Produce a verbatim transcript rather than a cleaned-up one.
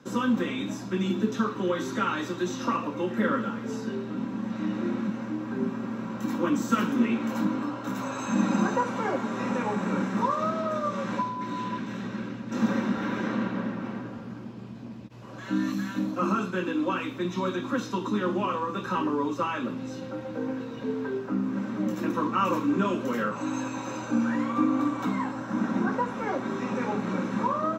Sunbathes beneath the turquoise skies of this tropical paradise. When suddenly... What the fuck? A husband and wife enjoy the crystal clear water of the Comoros Islands. And from out of nowhere...